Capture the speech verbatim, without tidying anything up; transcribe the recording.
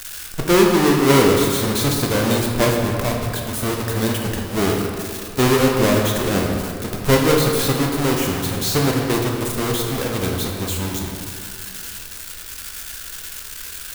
Although the royalists insisted on these parliament topics before the commencement of war, they were obliged to own that the progress of civil commotions had simulated the force and evidence of this reason.